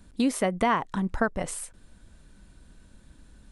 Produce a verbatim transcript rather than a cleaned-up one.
You said that on purpose.